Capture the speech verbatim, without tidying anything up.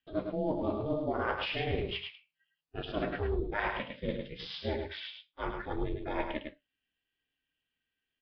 to the former look what I changed. Instead of coming back at fifty-six, I'm coming back at